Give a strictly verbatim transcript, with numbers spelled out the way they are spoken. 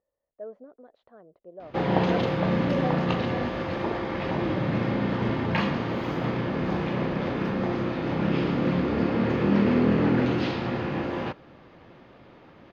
There was not much time to be lost.